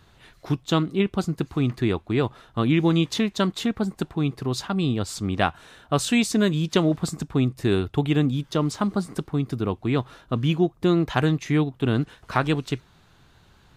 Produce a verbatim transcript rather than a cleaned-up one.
구 점 일 퍼센트 포인트였고요. 어, 일본이 칠 점 칠 퍼센트 포인트로 삼 위였습니다. 어, 스위스는 이 점 오 퍼센트 포인트, 독일은 이 점 삼 퍼센트 포인트 늘었고요. 어, 미국 등 다른 주요국들은 가계부채